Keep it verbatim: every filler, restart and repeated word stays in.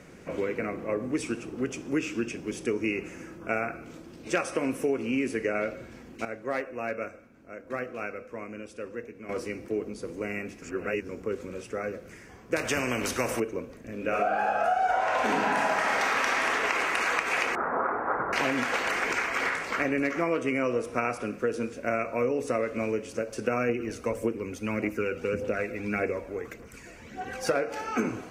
Week, and I, I wish, Richard, wish, wish Richard was still here. Uh, just on forty years ago, a great Labor, a great Labor Prime Minister recognised the importance of land to the Aboriginal people in Australia. That gentleman was Gough Whitlam, and, uh, and, and in acknowledging elders past and present, uh, I also acknowledge that today is Gough Whitlam's ninety-third birthday in NAIDOC Week. So.